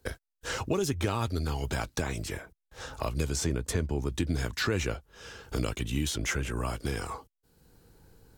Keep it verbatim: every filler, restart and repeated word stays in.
What does a gardener know about danger? I've never seen a temple that didn't have treasure, and I could use some treasure right now.